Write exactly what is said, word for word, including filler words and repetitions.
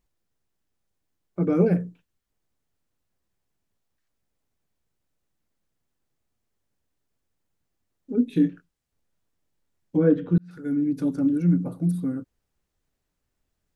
Ah bah ouais. Ok. Ouais, du coup, ça serait quand même limité en termes de jeu, mais par contre, euh,